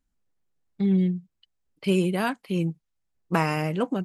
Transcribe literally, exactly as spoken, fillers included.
Ừm, thì đó, thì bà lúc mà